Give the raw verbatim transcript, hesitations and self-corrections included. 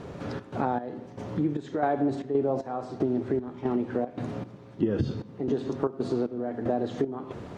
Uh, you've described Mister Daybell's house as being in Fremont County, correct? Yes. And just for purposes of the record, that is Fremont